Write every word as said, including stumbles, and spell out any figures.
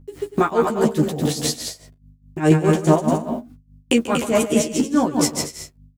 Maar ook een toetoest. Nou, je hoort het al. In praktijk is het nooit.